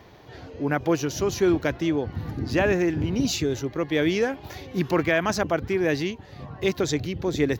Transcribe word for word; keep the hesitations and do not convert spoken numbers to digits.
un apoyo socioeducativo ya desde el inicio de su propia vida y porque además a partir de allí estos equipos y el